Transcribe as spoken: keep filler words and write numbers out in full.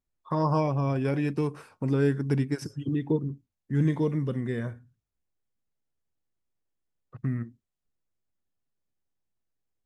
हाँ हाँ हाँ यार, ये तो मतलब एक तरीके से यूनिकॉर्न, यूनिकॉर्न बन गया है। हम्म।